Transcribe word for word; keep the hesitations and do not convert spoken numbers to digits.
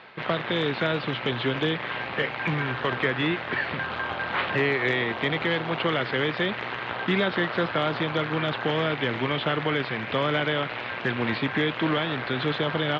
Parte de esa suspensión de... Eh, porque allí eh, eh, tiene que ver mucho la C B C y la SEXA estaba haciendo algunas podas de algunos árboles en toda el área del municipio de Tuluá y entonces se ha frenado.